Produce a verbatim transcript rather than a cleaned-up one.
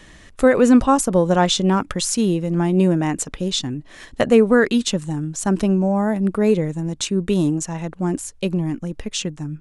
For it was impossible that I should not perceive in my new emancipation that they were each of them something more and greater than the two beings I had once ignorantly pictured them.